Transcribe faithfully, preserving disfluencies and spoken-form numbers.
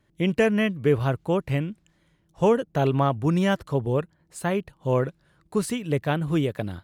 Internet ᱵᱮᱵᱷᱟᱨ ᱠᱚ ᱴᱷᱮᱱ ᱦᱚᱲ ᱛᱟᱞᱢᱟ ᱵᱩᱱᱭᱟᱹᱫᱽ ᱠᱷᱚᱵᱚᱨ ᱥᱟᱭᱤᱴ ᱦᱚᱲ ᱠᱩᱥᱤᱜ ᱞᱮᱠᱟᱱ ᱦᱩᱭ ᱟᱠᱟᱱᱟ ᱾